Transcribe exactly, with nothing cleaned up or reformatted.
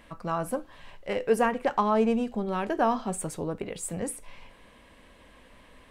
lazım. Ee, özellikle ailevi konularda daha hassas olabilirsiniz.